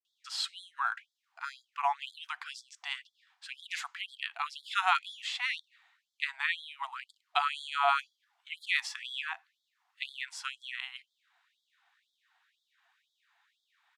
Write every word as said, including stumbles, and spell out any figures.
He's a sweet word. Uh, but I'll meet you there because he's dead. So he just repeated it. I was like, yeah, you say. And then you were like, uh, yeah, you can't say yet. And so, yeah.